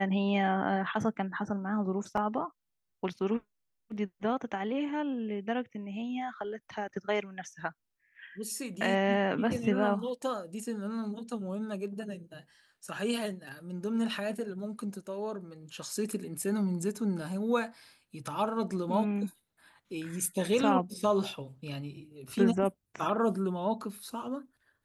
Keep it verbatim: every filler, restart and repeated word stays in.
لان هي حصل كان حصل معاها ظروف صعبة، والظروف دي ضغطت عليها لدرجة ان هي خلتها تتغير من نفسها. بصي، دي دي أه دي بس تنقلنا بقى. نقطة دي تنقلنا نقطة مهمة جدا. إن صحيح إن من ضمن الحاجات اللي ممكن تطور من شخصية الإنسان ومن ذاته إن هو يتعرض مم. لموقف يستغله صعب. لصالحه. يعني في ناس بالظبط. تتعرض لمواقف صعبة